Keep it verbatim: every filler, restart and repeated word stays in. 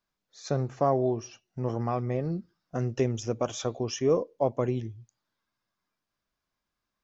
Se'n fa ús, normalment, en temps de persecució o perill.